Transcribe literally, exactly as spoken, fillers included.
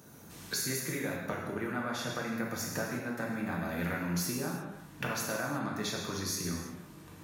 Si és cridat per cobrir una baixa per incapacitat indeterminada i renuncia, restarà en la mateixa posició.